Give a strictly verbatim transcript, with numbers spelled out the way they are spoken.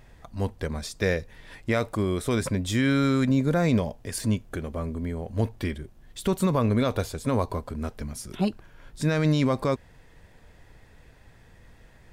持ってまして、約そうですねじゅうにぐらいのエスニックの番組を持っている一つの番組が私たちのワクワクになってます。はい、ちなみにワクワク